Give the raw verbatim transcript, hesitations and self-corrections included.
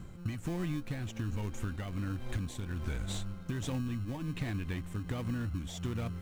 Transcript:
Before you cast your vote for governor, consider this. There's only one candidate for governor who stood up